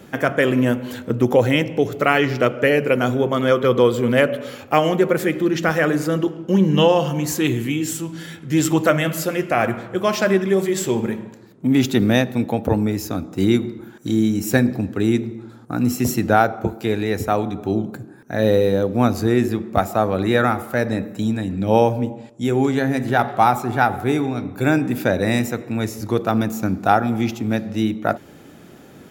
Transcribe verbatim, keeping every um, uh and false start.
a capelinha do Corrente, por trás da pedra, na rua Manuel Teodósio Neto, aonde a prefeitura está realizando um enorme serviço de esgotamento sanitário. Eu gostaria de lhe ouvir sobre. Investimento, um compromisso antigo e sendo cumprido, uma necessidade porque ali é saúde pública. É, algumas vezes eu passava ali, era uma fedentina enorme, e hoje a gente já passa, já vê uma grande diferença com esse esgotamento sanitário, um investimento de